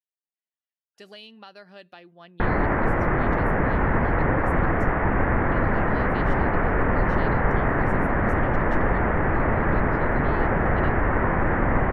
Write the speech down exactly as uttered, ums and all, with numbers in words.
Delaying motherhood by one year increases wages by eleven percent. And legalization of abortion decreases the percentage of children who grew up in poverty. And it